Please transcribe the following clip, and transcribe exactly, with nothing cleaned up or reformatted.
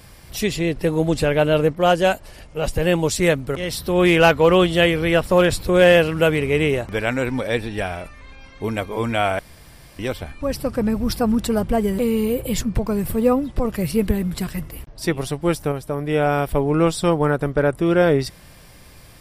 Sí, sí, tengo muchas ganas de playa, las tenemos siempre. Esto y La Coruña y Riazor, esto es una virguería. El verano es, es ya una, una maravillosa. Puesto que me gusta mucho la playa, eh, es un poco de follón porque siempre hay mucha gente. Sí, por supuesto, está un día fabuloso, buena temperatura y...